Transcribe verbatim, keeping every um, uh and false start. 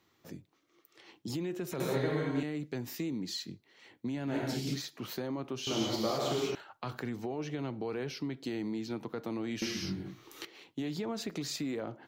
Γίνεται, θα λέγαμε, μια υπενθύμηση, μια ανακύκληση του θέματος της Αναστάσεως, ακριβώς για να μπορέσουμε και εμείς να το κατανοήσουμε. Η Αγία μας Εκκλησία